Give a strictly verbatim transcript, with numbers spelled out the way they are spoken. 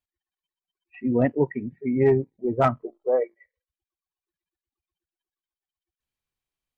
She went looking for you with Uncle Greg.